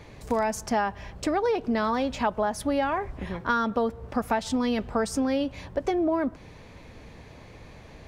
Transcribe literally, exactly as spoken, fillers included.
for us to, to really acknowledge how blessed we are, mm-hmm. um, both professionally and personally, but then more